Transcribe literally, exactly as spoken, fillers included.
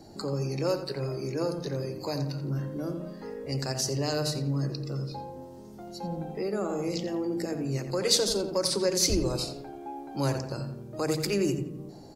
y el otro, y el otro, y cuántos más, ¿no? Encarcelados y muertos. Sí. Pero es la única vía. Por eso, por subversivos muertos, por escribir.